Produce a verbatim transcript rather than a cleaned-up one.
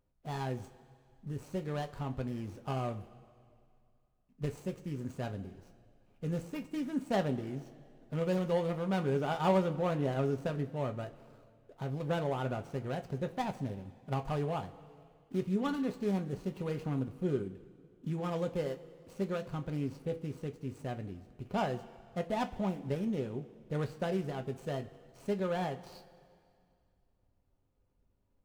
as the cigarette companies of the sixties and seventies. In the sixties and seventies, I don't know if anyone's old enough to remember this, I, I wasn't born yet, I was in seventy-four, but I've read a lot about cigarettes because they're fascinating, and I'll tell you why. If you want to understand the situation with food, you want to look at cigarette companies fifties, sixties, seventies, because at that point they knew, there were studies out that said cigarettes